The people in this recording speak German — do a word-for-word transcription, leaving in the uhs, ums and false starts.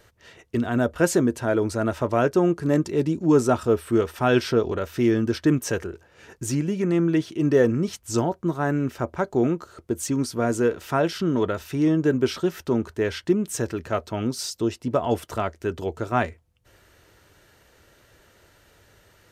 In einer Pressemitteilung seiner Verwaltung nennt er die Ursache für falsche oder fehlende Stimmzettel. Sie liege nämlich in der nicht sortenreinen Verpackung bzw. falschen oder fehlenden Beschriftung der Stimmzettelkartons durch die beauftragte Druckerei.